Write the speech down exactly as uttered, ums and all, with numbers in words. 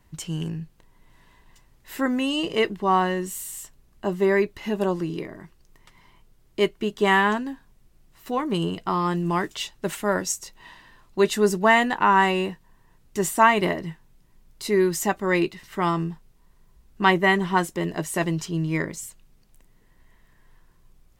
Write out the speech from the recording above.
nineteen. For me, it was a very pivotal year. It began for me on March the first, which was when I decided to separate from my then husband of seventeen years.